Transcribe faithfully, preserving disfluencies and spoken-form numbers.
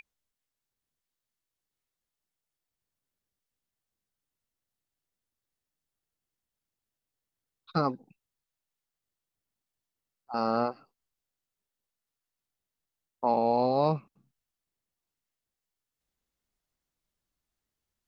ครับอ่าอ๋อ